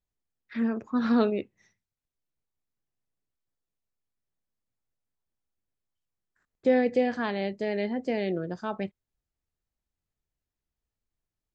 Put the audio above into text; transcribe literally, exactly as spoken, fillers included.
Probably. เจอเจอค่ะเดี๋ยวเจอเลยถ้าเจอเดี๋ยวหนูจะเข้าไป